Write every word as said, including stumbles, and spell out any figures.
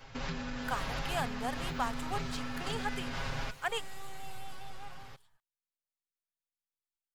કારણ કે અંદરની બાજુઓ ચીકણી હતી અને